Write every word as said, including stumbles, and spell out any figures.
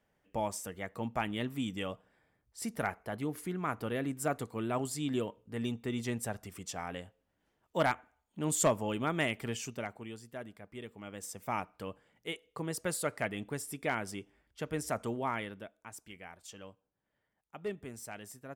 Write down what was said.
Post che accompagna il video. Si tratta di un filmato realizzato con l'ausilio dell'intelligenza artificiale. Ora, non so voi, ma a me è cresciuta la curiosità di capire come avesse fatto e, come spesso accade in questi casi, ci ha pensato Wired a spiegarcelo. A ben pensare si tratta